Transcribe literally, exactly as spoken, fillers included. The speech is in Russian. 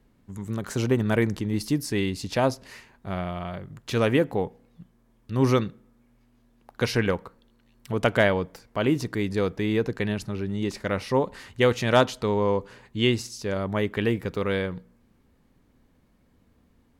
к сожалению, на рынке инвестиций сейчас э, человеку нужен кошелек. Вот такая вот политика идет, и это, конечно же, не есть хорошо. Я очень рад, что есть мои коллеги, которые